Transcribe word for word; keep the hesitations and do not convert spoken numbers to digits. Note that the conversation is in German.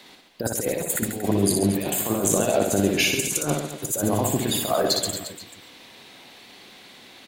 Dass der erstgeborene Sohn wertvoller sei als seine Geschwister, ist eine hoffentlich veraltete Kritik.